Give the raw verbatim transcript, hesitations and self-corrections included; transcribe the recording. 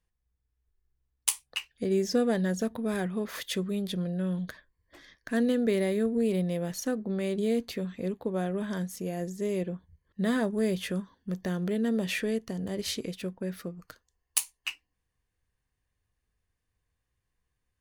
Erizooba nihaza kuba hariho obufuki bwingi munonga kandi embeera y'obwire neebaasa kuguma eri etyo erikubarwa ahansi ya zeero n'ahabw'ekyo mutambure n'amashweta narishi eky'okwefubika.